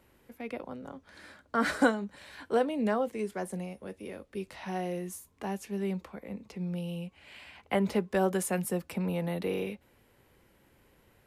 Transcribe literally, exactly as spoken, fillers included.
if I get one though. Um, let me know if these resonate with you, because that's really important to me, and to build a sense of community.